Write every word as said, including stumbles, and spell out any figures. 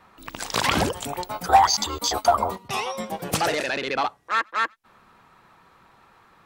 Flash teacher tunnel.